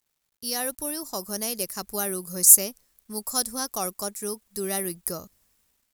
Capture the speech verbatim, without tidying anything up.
ইয়াৰ উপৰিও সঘনাই দেখা পোৱা ৰোগ হৈছে মুখত হোৱা কৰ্কট ৰোগ দুৰাৰোগ্য